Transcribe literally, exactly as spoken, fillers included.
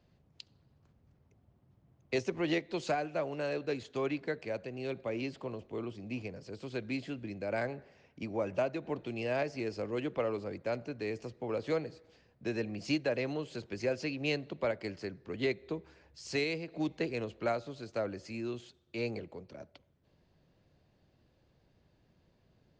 Este proyecto salda una deuda histórica que ha tenido el país con los pueblos indígenas. Estos servicios brindarán igualdad de oportunidades y desarrollo para los habitantes de estas poblaciones. Desde el MISID daremos especial seguimiento para que el proyecto se ejecute en los plazos establecidos en el contrato.